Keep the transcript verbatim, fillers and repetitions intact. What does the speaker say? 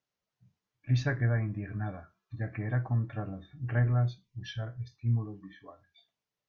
Lisa queda indignada, ya que era contra las reglas usar estímulos visuales.